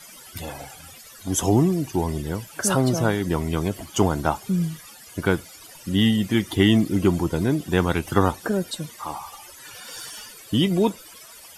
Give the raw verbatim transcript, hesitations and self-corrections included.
예, 무서운 조항이네요. 그렇죠. 상사의 명령에 복종한다. 음. 그러니까 니들 개인 의견보다는 내 말을 들어라. 그렇죠. 아, 이 뭐